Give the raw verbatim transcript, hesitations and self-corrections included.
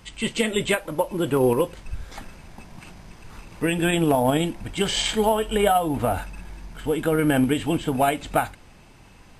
Just gently jack the bottom of the door up, bring her in line, but just slightly over, because what you've got to remember is once the weight's back,